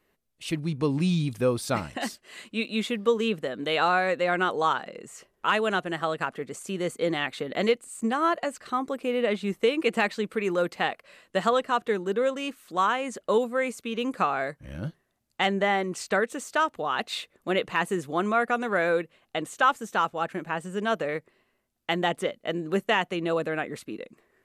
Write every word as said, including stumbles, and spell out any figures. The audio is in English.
Should we believe those signs? you you should believe them. They are they are not lies. I went up in a helicopter to see this in action, and it's not as complicated as you think. It's actually pretty low tech. The helicopter literally flies over a speeding car. Yeah. And then starts a stopwatch when it passes one mark on the road and stops the stopwatch when it passes another. And that's it. And with that, they know whether or not you're speeding.